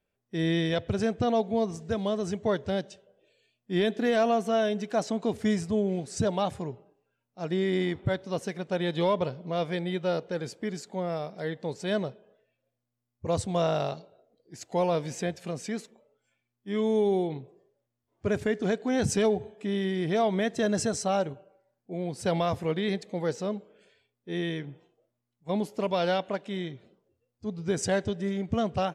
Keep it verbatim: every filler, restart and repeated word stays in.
e apresentando algumas demandas importantes. E entre elas a indicação que eu fiz de um semáforo ali perto da Secretaria de Obra, na Avenida Telespires com a Ayrton Senna, próxima à Escola Vicente Francisco, e o prefeito reconheceu que realmente é necessário um semáforo ali, a gente conversando, e vamos trabalhar para que tudo dê certo de implantar